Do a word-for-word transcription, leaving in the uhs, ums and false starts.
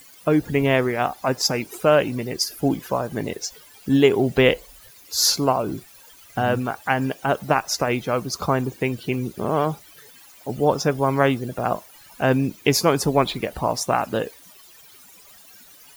opening area, I'd say thirty minutes, forty-five minutes, little bit slow. Um, and at that stage, I was kind of thinking, oh, what's everyone raving about? Um, it's not until once you get past that that